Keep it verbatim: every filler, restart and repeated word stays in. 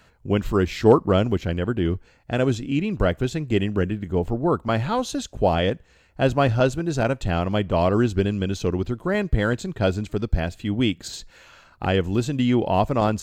went for a short run, which I never do, and I was eating breakfast and getting ready to go for work. My house is quiet as my husband is out of town and my daughter has been in Minnesota with her grandparents and cousins for the past few weeks. I have listened to you off and on